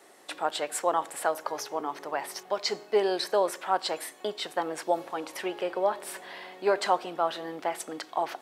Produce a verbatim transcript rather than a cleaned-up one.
projects, one off the south coast, one off the west. But to build those projects, each of them is one point three gigawatts. You're talking about an investment of